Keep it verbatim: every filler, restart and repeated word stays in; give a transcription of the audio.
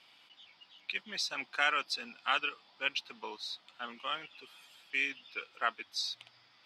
Give me some carrots and other vegetables. I'm going to feed the rabbits.